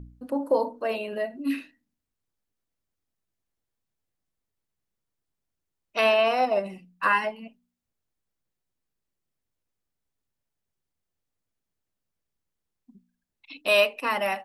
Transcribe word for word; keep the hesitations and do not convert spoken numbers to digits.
pro corpo ainda. É, ai, é, cara.